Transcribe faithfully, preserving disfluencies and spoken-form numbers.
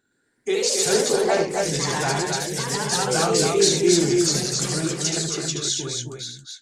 It's total length is about, allowing experience great temperature swings.